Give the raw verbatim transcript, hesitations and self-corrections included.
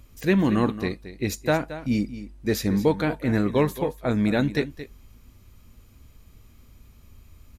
extremo norte está y desemboca en el Golfo Almirante